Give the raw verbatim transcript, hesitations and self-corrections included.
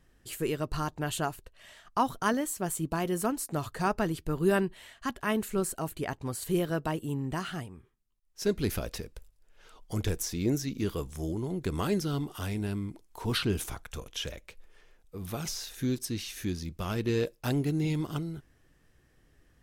für ihre Partnerschaft. Auch alles, was sie beide sonst noch körperlich berühren, hat Einfluss auf die Atmosphäre bei ihnen daheim. Simplify-Tipp: Unterziehen Sie Ihre Wohnung gemeinsam einem Kuschelfaktor-Check. Was fühlt sich für Sie beide angenehm an?